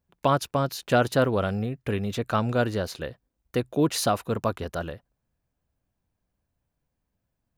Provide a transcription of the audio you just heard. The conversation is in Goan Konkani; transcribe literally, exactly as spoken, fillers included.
पांच पांच, चार चार वरांनी ट्रेनीचे कामगार जे आसले, ते कोच साफ करपाक येताले.